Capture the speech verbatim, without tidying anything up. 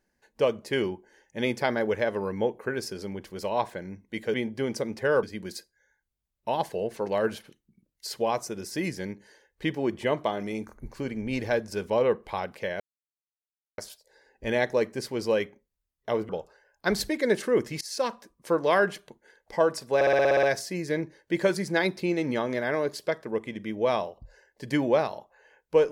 Doug, too. And anytime I would have a remote criticism, which was often, because being doing something terrible, he was awful for large swaths of the season, people would jump on me, including meatheads of other podcasts, and act like this was like, I was, I'm speaking the truth. He sucked for large parts of last season because he's nineteen and young, and I don't expect the rookie to be well, to do well. But